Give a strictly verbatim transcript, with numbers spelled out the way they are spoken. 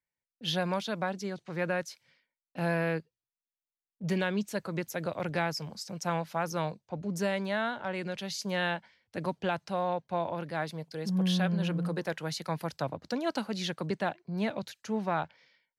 że może bardziej odpowiadać e, dynamice kobiecego orgazmu z tą całą fazą pobudzenia, ale jednocześnie tego plateau po orgazmie, który jest mm. potrzebny, żeby kobieta czuła się komfortowo. Bo to nie o to chodzi, że kobieta nie odczuwa